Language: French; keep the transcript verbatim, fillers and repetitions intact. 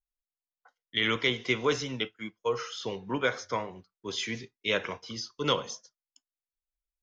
Les localités voisines les plus proches sont Blooberstand au sud et Atlantis au nord-est.